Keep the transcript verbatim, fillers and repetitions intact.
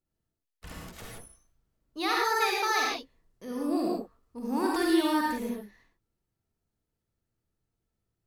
やっほー先輩。おお、本当に弱ってる。